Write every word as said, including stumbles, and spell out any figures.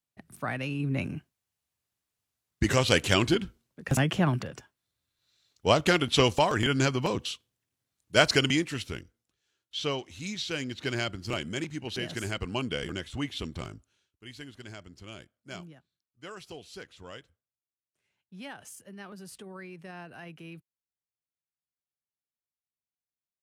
Friday evening. Because I counted? Because I counted. Well, I've counted so far, and he doesn't have the votes. That's going to be interesting. So he's saying it's going to happen tonight. Many people say yes. It's going to happen Monday or next week sometime, but he's saying it's going to happen tonight. Now, yeah. There are still six, right? Yes, and that was a story that I gave